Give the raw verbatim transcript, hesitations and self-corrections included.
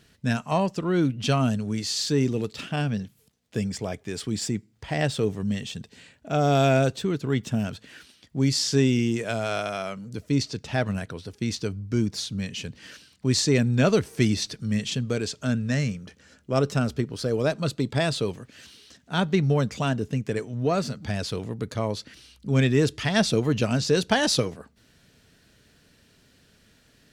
Now, all through John, we see little timing things like this. We see Passover mentioned uh, two or three times. We see uh, the Feast of Tabernacles, the Feast of Booths mentioned. We see another feast mentioned, but it's unnamed. A lot of times people say, well, that must be Passover. I'd be more inclined to think that it wasn't Passover, because when it is Passover, John says Passover.